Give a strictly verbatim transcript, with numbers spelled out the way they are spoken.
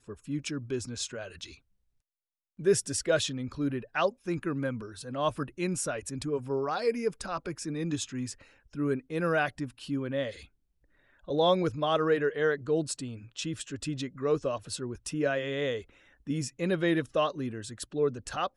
for future business strategy. This discussion included OutThinker members and offered insights into a variety of topics and industries through an interactive Q and A. Along with moderator Eric Goldstein, Chief Strategic Growth Officer with T I A A, these innovative thought leaders explored the top